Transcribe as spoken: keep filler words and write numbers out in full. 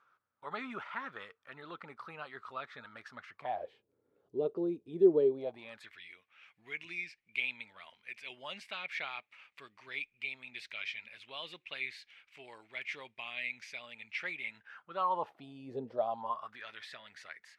Or maybe you have it and you're looking to clean out your collection and make some extra cash. Luckily, either way, we have the answer for you. Ridley's Gaming Realm. It's a one-stop shop for great gaming discussion, as well as a place for retro buying, selling, and trading without all the fees and drama of the other selling sites.